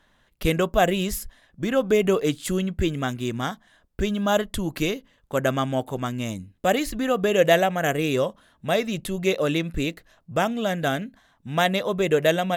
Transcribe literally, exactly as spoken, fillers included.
Kendo Paris biro bedo e chuny piny mangima, piny mar tuke koda mamoko mang'eny. Paris biro bedo dala mar ariyo ma idhi tuge Olympic bang' London mane obedo dala